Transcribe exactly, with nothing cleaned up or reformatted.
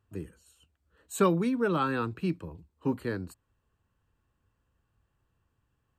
this. So we rely on people who can